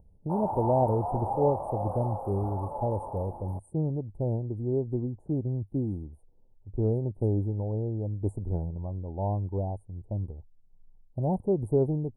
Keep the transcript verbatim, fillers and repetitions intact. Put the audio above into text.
He went up the ladder to the forks of the gum tree with his telescope, and soon obtained a view of the retreating thieves, appearing occasionally and disappearing among the long grass and timber. And after observing the